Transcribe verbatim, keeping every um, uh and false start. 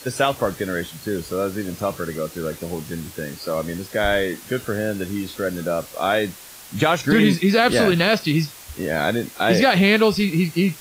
the South Park generation too, so that was even tougher to go through, like the whole Ginger thing. So I mean, this guy, good for him that he's shredding it up. I, Josh Green, dude, he's, he's absolutely yeah. nasty. He's yeah, I didn't. I, he's got handles. He he he